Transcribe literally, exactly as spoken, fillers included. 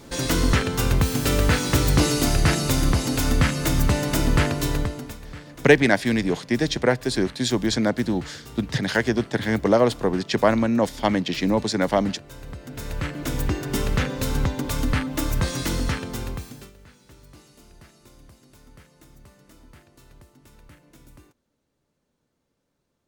Πρέπει να φύγουν οι ιδιοκτήτες και πρέπει να έρθει ο ιδιοκτήτης ο οποίος είναι να πει του Τενχάκ και του Τενχάκ είναι πολλά καλός προπονητής και πάμε να φάμε και εκείνο όπως είναι να φάμε.